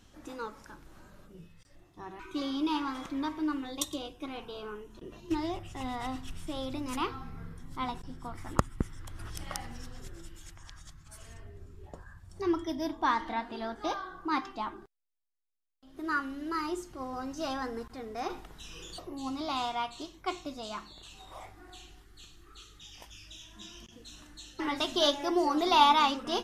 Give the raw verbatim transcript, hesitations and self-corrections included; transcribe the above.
ഇത് നോക്കാം. ക്ലീൻ ആയി വന്നിട്ടുണ്ട്. അപ്പോൾ നമ്മളുടെ കേക്ക് റെഡി ആയി വന്നിട്ടുണ്ട്. നമ്മൾ സൈഡ് ഇങ്ങനെ ഇളക്കി കൊടുക്കണം. നമുക്കിതൊരു പാത്രത്തിലോട്ട് മാറ്റാം. കേക്ക് നന്നായി സ്പോഞ്ചായി വന്നിട്ടുണ്ട്. മൂന്ന് ലെയറാക്കി കട്ട് ചെയ്യാം. നമ്മളുടെ കേക്ക് മൂന്ന് ലെയറായിട്ട്